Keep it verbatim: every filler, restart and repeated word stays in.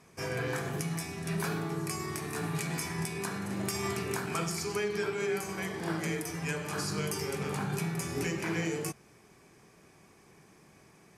man su may delloo yaa may gunge yaa ma sooy gën a léegi ne yow